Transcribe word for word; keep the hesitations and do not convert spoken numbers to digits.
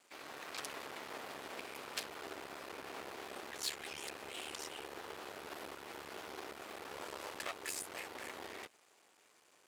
It's really amazing. Trucks there.